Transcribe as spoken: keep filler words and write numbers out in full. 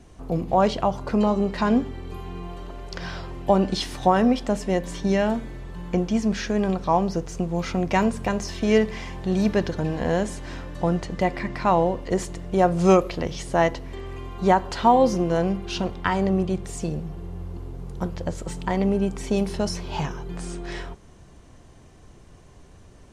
um euch auch kümmern kann. Und ich freue mich, dass wir jetzt hier in diesem schönen Raum sitzen, wo schon ganz, ganz viel Liebe drin ist. Und der Kakao ist ja wirklich seit Jahrtausenden schon eine Medizin. Und es ist eine Medizin fürs Herz.